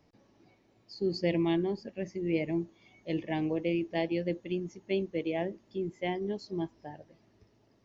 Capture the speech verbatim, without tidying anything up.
Sus hermanos recibieron el rango hereditario de príncipe imperial quince años más tarde.